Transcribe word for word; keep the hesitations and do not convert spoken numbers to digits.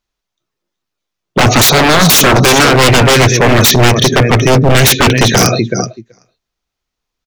La façana s'ordena gairebé de forma simètrica a partir d'un eix vertical.